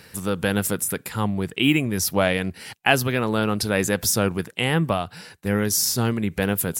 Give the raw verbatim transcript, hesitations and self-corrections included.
the benefits that come with eating this way. And as we're going to learn on today's episode with Amber, there is so many benefits.